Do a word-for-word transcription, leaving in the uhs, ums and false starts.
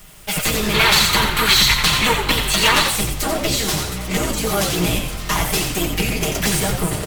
Style ménage dans la bouche, l'eau pétillante c'est tous les jours. L'eau du robinet avec des bulles et prises au goût.